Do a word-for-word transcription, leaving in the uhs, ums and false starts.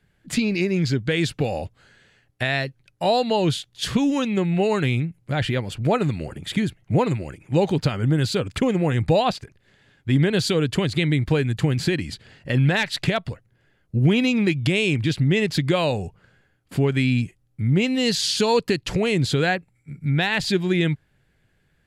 eighteen innings of baseball at almost two in the morning, actually almost one in the morning, excuse me, one in the morning, local time in Minnesota, two in the morning in Boston. The Minnesota Twins game being played in the Twin Cities. And Max Kepler winning the game just minutes ago for the Minnesota Twins. So that massively important.